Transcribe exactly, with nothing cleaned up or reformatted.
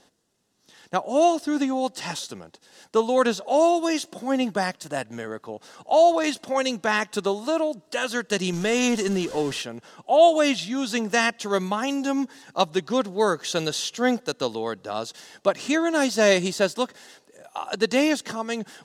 Now, all through the Old Testament, the Lord is always pointing back to that miracle, always pointing back to the little desert that he made in the ocean, always using that to remind him of the good works and the strength that the Lord does. But here in Isaiah, he says, look, uh, the day is coming